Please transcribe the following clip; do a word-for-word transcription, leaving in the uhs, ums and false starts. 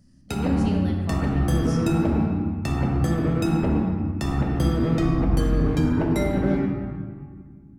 New Zealand volumes.